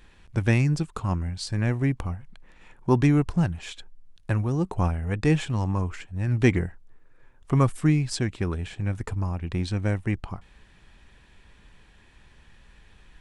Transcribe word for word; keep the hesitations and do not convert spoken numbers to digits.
the veins of commerce in every part will be replenished and will acquire additional motion and vigor from a free circulation of the commodities of every part.